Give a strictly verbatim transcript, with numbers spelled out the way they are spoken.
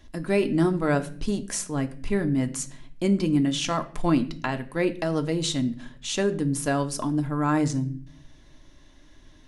A great number of peaks like pyramids, ending in a sharp point at a great elevation, showed themselves on the horizon.